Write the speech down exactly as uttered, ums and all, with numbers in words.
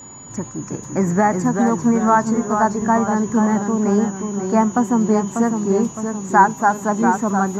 इस बैठक में उप निर्वाचन पदाधिकारी नंदू महतो ने कैंपस अम्बेडकर के साथ साथ सभी संबंधित